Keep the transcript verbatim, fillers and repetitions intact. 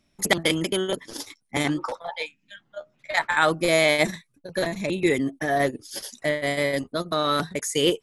定定嘅誒講我哋教嘅嗰個起源誒誒嗰個歷史。